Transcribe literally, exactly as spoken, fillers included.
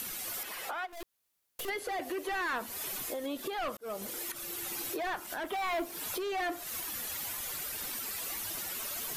Oh, Fish said, good job. And he killed them. Yep, okay, see ya.